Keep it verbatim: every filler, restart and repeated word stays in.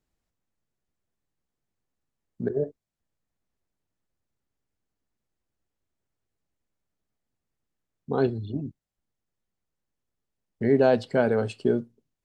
né? Imagina. Verdade, cara. Eu acho que eu